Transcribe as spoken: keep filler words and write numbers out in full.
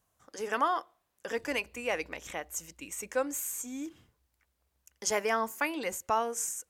j'ai vraiment reconnecté avec ma créativité. C'est comme si j'avais enfin l'espace